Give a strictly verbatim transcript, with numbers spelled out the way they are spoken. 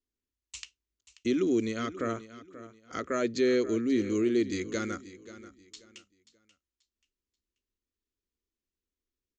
Ìlú wo ni Accra? Accra jẹ́ olú ìlú orílẹ̀-èdè Ghana.